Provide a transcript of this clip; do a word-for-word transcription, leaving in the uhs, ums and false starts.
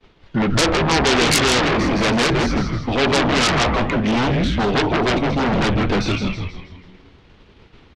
Le bâtiment voyageurs et ses annexes, revendus à un particulier, sont reconvertis en habitation.